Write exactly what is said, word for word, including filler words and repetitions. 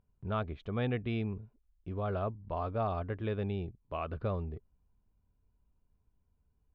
నాకిష్టమైన టీం ఇవాళ బాగా ఆడట్లేదని బాధగా ఉంది.